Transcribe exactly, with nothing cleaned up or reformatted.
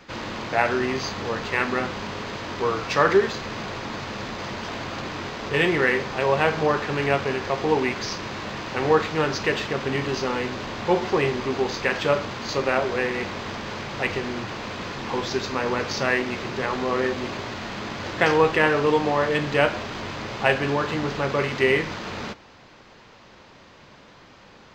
batteries or a camera or chargers. At any rate, I will have more coming up in a couple of weeks. I'm working on sketching up a new design, hopefully in Google SketchUp, so that way I can post it to my website, you can download it, and you can kind of look at it a little more in depth. I've been working with my buddy Dave